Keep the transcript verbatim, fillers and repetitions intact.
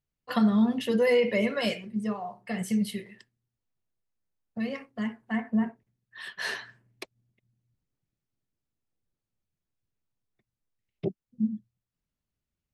可能只对北美的比较感兴趣。可以呀，来来来，嗯